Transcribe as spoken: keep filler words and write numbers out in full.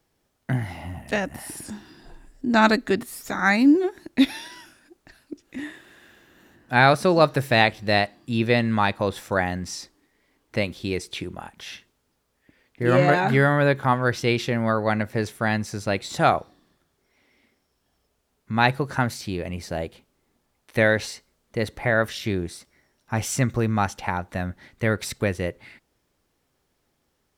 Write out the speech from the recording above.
That's not a good sign. I also love the fact that even Michael's friends think he is too much. Do you, yeah. remember, do you remember the conversation where one of his friends is like, so, Michael comes to you and he's like, there's this pair of shoes. I simply must have them. They're exquisite.